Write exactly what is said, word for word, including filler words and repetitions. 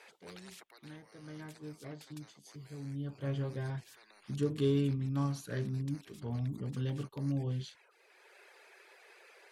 né, também às vezes a gente se reunia para jogar videogame. Nossa, é muito bom. Eu me lembro como hoje.